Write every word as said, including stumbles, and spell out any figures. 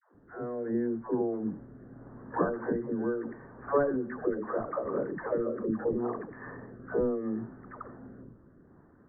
how you perform heartbreaking work. I just quit crap out of it, cut it up and pull it out. Um,